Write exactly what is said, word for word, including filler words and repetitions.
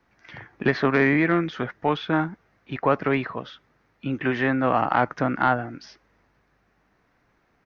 Le sobrevivieron su esposa y cuatro hijos, incluyendo a Acton Adams.